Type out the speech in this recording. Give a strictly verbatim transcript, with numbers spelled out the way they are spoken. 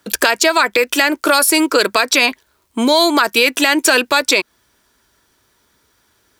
उदकाचे वाटेंतल्यान क्रॉसिंग करपाचें, मोव मातयेंतल्यान चलपाचें.